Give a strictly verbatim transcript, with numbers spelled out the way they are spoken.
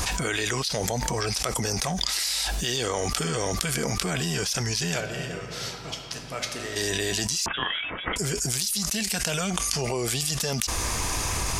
Euh, les lots sont en vente pour je ne sais pas combien de temps. Et euh, on, peut, on, peut, on peut aller euh, s'amuser à aller, euh, alors peut-être pas acheter les, les, les disques, visiter le catalogue pour euh, visiter un petit